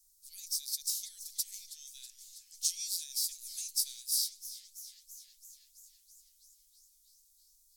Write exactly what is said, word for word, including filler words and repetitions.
invites us. It's here at the table that Jesus invites us.